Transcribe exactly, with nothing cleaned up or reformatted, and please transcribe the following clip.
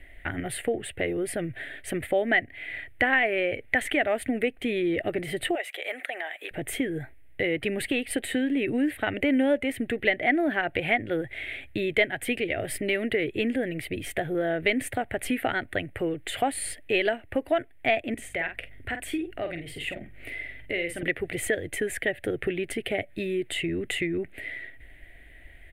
Anders Foghs periode som, som formand, der, øh, der sker der også nogle vigtige organisatoriske ændringer i partiet. Øh, de er måske ikke så tydelige udefra, men det er noget af det, som du blandt andet har behandlet i den artikel, jeg også nævnte indledningsvis, der hedder Venstre partiforandring på trods eller på grund af en stærk partiorganisation, øh, som blev publiceret i tidsskriftet Politica i tyve tyve.